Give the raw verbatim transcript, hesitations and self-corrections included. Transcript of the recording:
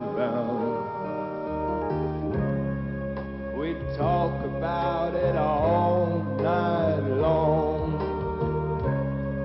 We talk about it all night long.